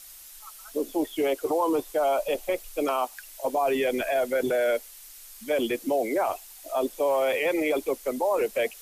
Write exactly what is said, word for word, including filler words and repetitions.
de socioekonomiska effekterna av vargen är väl väldigt många. Alltså en helt uppenbar effekt